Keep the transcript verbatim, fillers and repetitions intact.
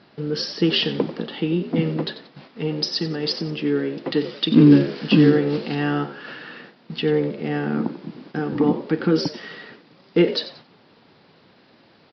and the session that he and and Sir Mason Jury did together mm. during our during our our block, because it